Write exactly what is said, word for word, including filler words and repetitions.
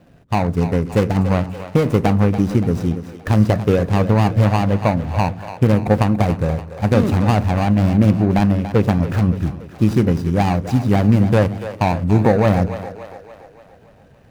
吼、哦，一个座谈会，迄、那个座谈会其实就是牵涉到头拄仔佩华咧讲吼，迄、那个国防改革，啊，个强化台湾的内部咱的各项的抗体，其实就是要积极来面对。哦，如果未来